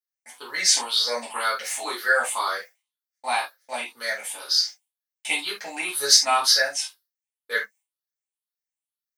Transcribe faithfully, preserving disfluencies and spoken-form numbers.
the resources on the ground to fully verify flat plate manifests. Can you believe this nonsense? They're